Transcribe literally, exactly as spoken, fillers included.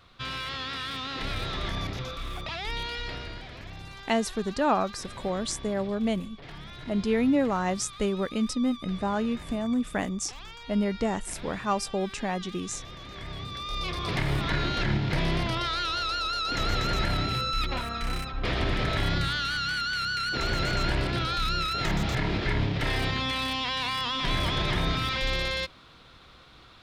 As for the dogs, of course, there were many, and during their lives they were intimate and valued family friends, and their deaths were household tragedies.